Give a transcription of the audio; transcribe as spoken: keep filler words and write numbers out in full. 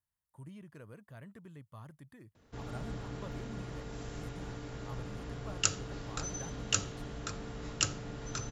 குடியிருக்கிறவர் current பில்லை பார்த்துட்டு அவரால நம்பவே முடியல. ஏன்னா அவர் எதிர்பார்த்ததுல பாதி தான் வந்துச்சு.